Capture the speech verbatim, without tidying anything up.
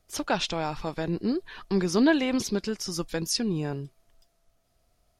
Zuckersteuer verwenden, um gesunde Lebensmittel zu subventionieren.